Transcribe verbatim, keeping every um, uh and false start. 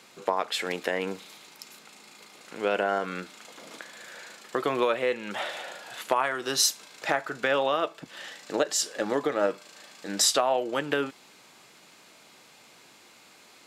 box or anything. But um, we're gonna go ahead and fire this Packard Bell up, and let's and we're gonna install Windows.